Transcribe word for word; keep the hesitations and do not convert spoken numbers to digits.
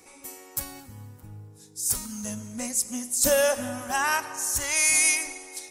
Something makes me turn around and see